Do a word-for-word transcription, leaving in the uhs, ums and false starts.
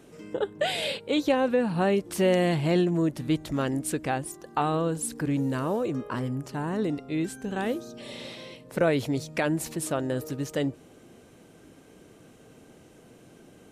Ich habe heute Helmut Wittmann zu Gast aus Grünau im Almtal in Österreich. Freue ich mich ganz besonders. Du bist ein